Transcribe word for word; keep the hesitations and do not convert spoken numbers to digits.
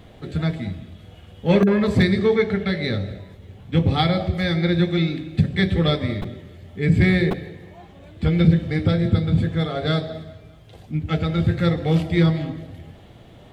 रचना की और उन्होंने सैनिकों को इकट्ठा किया जो भारत में अंग्रेजों के छक्के छोड़ा दिए। ऐसे चंद्रशेखर नेताजी चंद्रशेखर आजाद चंद्रशेखर बोस की हम